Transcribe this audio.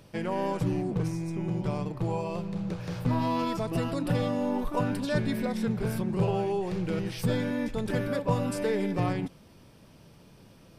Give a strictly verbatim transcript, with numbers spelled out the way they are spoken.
Singt und trinkt und leert die Flaschen bis zum Grunde, singt und trinkt mit uns den Wein.